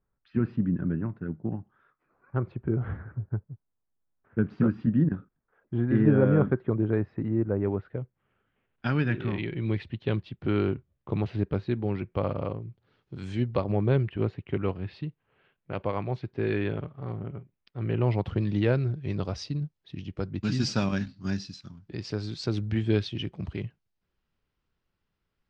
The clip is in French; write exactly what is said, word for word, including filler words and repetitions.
Psilocybine. Ah bah dis donc, t'es au courant. Un petit peu. La psilocybine. J'ai des, des amis euh... en fait qui ont déjà essayé l'ayahuasca. Ah ouais, d'accord. Et, ils m'ont expliqué un petit peu comment ça s'est passé. Bon, j'ai pas vu par moi-même, tu vois, c'est que leur récit. Mais apparemment, c'était un, un mélange entre une liane et une racine, si je dis pas de bêtises. Ouais, c'est ça, ouais. Ouais, c'est ça. Ouais. Et ça, ça se buvait, si j'ai compris.